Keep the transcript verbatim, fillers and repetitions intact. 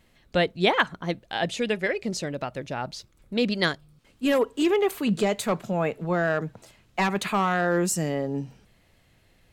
But yeah, I, I'm sure they're very concerned about their jobs. Maybe not. You know, even if we get to a point where avatars and